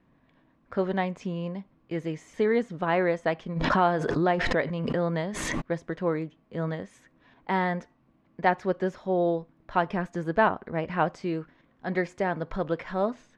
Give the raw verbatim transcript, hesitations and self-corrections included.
COVID nineteen is a serious virus that can cause life-threatening illness, respiratory illness. And that's what this whole podcast is about, right? How to understand the public health